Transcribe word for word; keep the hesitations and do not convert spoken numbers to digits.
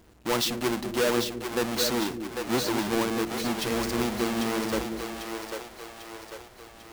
Once you get it together, let me see it. This is going to make a few changes, anything changes.